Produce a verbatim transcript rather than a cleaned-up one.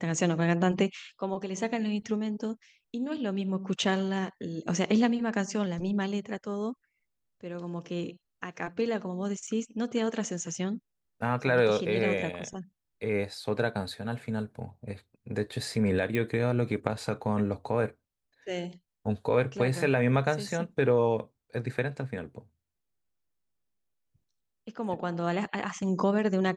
esta canción o con el cantante, como que le sacan los instrumentos y no es lo mismo escucharla, l- o sea, es la misma canción, la misma letra, todo, pero como que a capela, como vos decís, no te da otra sensación, Ah, como te claro, genera otra eh, cosa. es otra canción al final, po. Es, de hecho, es similar, yo creo, a lo que pasa con los covers. Sí, Un cover puede ser claro, la misma sí, canción, sí. pero es diferente al final, po. Es como cuando ala- hacen cover de una